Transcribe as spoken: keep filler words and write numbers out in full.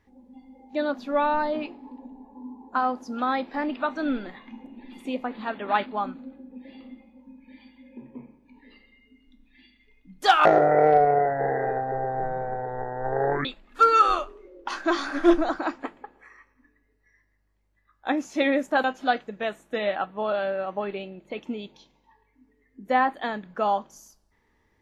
Gonna try out my panic button. See if I can have the right one. Die! I'm serious, that's like the best uh, avo uh, avoiding technique. That and gods.